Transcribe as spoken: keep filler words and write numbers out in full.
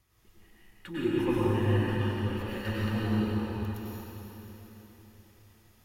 Tous les promeneurs doivent attendre l'eau.